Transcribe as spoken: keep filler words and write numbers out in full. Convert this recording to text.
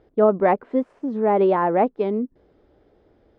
Your breakfast is ready, I reckon.